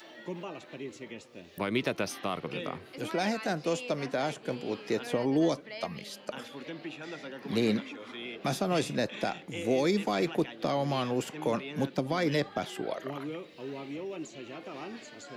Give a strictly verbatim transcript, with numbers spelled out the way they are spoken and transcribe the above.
Vai mitä tässä tarkoitetaan? Jos lähdetään tuosta, mitä äsken puhuttiin, että se on luottamista, niin mä sanoisin, että voi vaikuttaa omaan uskoon, mutta vain epäsuoraan.